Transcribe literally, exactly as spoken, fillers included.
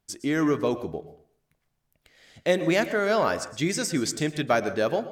It's irrevocable. And we have to realize, Jesus, he was tempted by the devil.